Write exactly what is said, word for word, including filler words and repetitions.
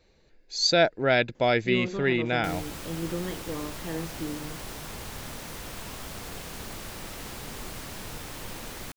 Set red by V three now. And you don't like your parents being